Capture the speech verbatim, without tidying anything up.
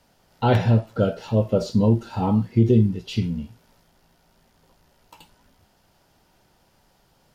I have got half a smoked ham hidden in the chimney.